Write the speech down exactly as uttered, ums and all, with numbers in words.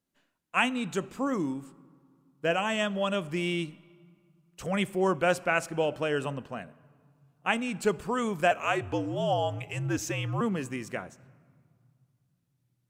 I need to prove that I am one of the twenty-four best basketball players on the planet. I need to prove that I belong in the same room as these guys.